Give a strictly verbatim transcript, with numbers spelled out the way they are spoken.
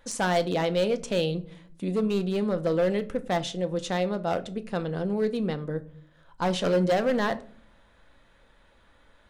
society I may attain through the medium of the learned profession of which I am about to become an unworthy member, I shall endeavor not